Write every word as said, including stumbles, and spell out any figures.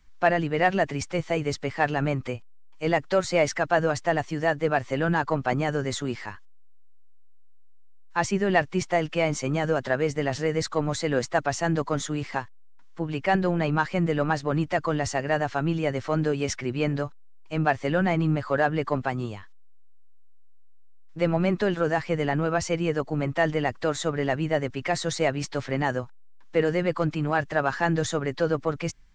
para liberar la tristeza y despejar la mente, el actor se ha escapado hasta la ciudad de Barcelona acompañado de su hija. Ha sido el artista el que ha enseñado a través de las redes cómo se lo está pasando con su hija, publicando una imagen de lo más bonita con la Sagrada Familia de fondo y escribiendo, en Barcelona en inmejorable compañía. De momento el rodaje de la nueva serie documental del actor sobre la vida de Picasso se ha visto frenado, pero debe continuar trabajando sobre todo porque